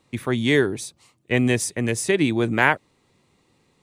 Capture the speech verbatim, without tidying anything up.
for years in this in this city with Matt